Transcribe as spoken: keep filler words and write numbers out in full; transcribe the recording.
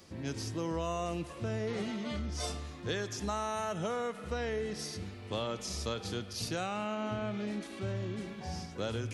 It's the wrong face, it's not her face, but such a charming face that it's